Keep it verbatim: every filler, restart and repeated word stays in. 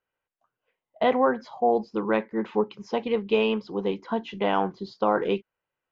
Edwards holds the record for consecutive games with a touchdown to start a career.